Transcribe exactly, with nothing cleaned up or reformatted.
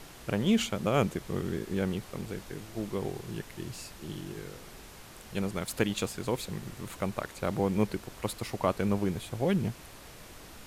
раніше, да, типу, я міг там зайти в Google якийсь і, я не знаю, в старі часи зовсім ВКонтакті, або, ну, типу, просто шукати новини сьогодні.